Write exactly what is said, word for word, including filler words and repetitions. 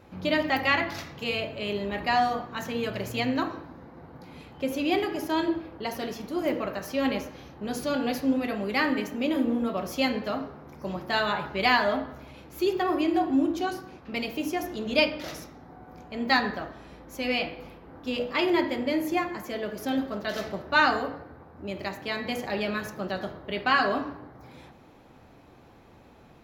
Quiero destacar que el mercado ha seguido creciendo, que si bien lo que son las solicitudes de exportaciones no, son, no es un número muy grande, es menos de un uno por ciento, como estaba esperado, sí estamos viendo muchos beneficios indirectos. En tanto, se ve que hay una tendencia hacia lo que son los contratos postpago, mientras que antes había más contratos prepago.